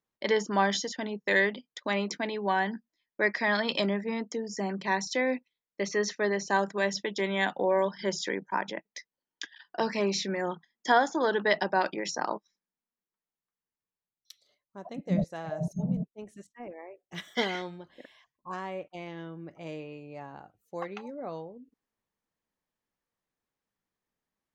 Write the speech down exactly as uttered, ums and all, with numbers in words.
It is March the twenty-third, twenty twenty-one. We're currently interviewing through Zencastr. This is for the Southwest Virginia Oral History Project. Okay, Shamil, tell us a little bit about yourself. I think there's uh, so many things to say, right? um, I am a forty-year-old